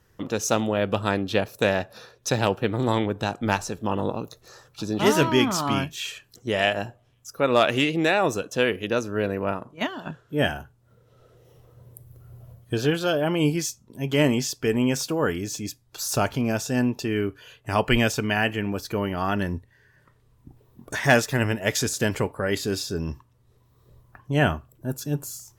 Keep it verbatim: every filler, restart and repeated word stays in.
to somewhere behind Jeff there to help him along with that massive monologue, which is interesting. It is a big speech. Yeah, it's quite a lot. He, he nails it too. He does really well. Yeah. Yeah. Because there's a, I mean, he's, again, he's spinning his story. He's, he's sucking us into helping us imagine what's going on, and has kind of an existential crisis. And yeah, that's, it's,